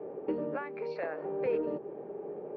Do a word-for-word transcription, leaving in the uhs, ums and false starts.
Lancashire, B.